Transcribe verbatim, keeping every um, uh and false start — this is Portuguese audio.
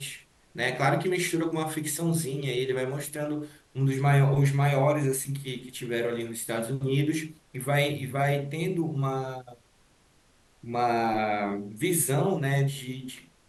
né? Claro que mistura com uma ficçãozinha, e ele vai mostrando um dos maiores, os maiores assim que, que tiveram ali nos Estados Unidos e vai e vai tendo uma uma visão, né, de, de